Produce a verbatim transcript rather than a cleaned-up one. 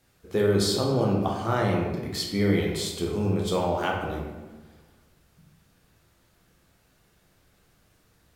There is someone behind experience to whom it's all happening.